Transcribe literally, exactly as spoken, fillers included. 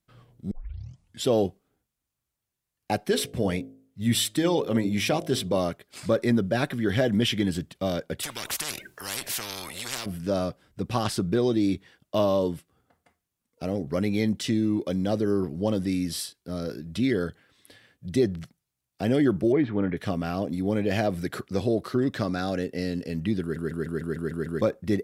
So at this point, you still, I mean, you shot this buck, but in the back of your head, Michigan is a, uh, a two buck state, right? So you have the, the possibility of, I don't know, running into another one of these uh, deer. Did, I know your boys wanted to come out and you wanted to have the the whole crew come out and, and, and do the rig, rig, rig, rig, rig, rig, rig. But did